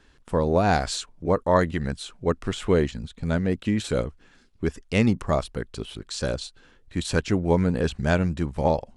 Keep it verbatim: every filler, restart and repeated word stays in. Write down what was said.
For alas, what arguments, what persuasions can I make use of with any prospect of success to such a woman as Madame Duval?